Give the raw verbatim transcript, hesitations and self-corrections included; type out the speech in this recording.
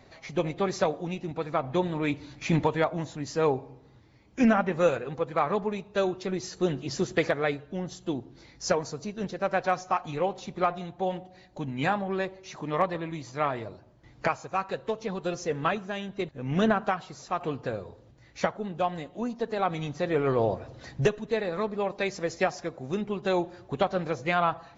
și domnitorii s-au unit împotriva Domnului și împotriva unsului său. În adevăr, împotriva robului tău celui sfânt, Iisus, pe care l-ai uns tu, s-au însoțit în cetatea aceasta Irod și Pilat din Pont cu neamurile și cu noroadele lui Israel, ca să facă tot ce hotărâse mai dinainte mâna ta și sfatul tău. Și acum, Doamne, uită-te la amenințările lor, dă putere robilor tăi să vestească cuvântul tău cu toată îndrăzneala